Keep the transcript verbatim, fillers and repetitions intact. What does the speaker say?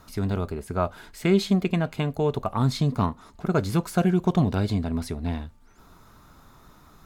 必要になるわけですが、精神的な健康とか安心感、これが持続されることも大事になりますよね。